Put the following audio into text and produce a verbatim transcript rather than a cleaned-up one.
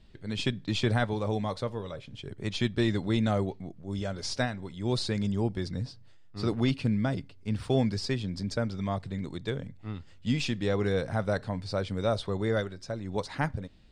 And it should it should have all the hallmarks of a relationship. It should be that we know, we understand what you're seeing in your business, so mm. that we can make informed decisions in terms of the marketing that we're doing. Mm. You should be able to have that conversation with us where we're able to tell you what's happening.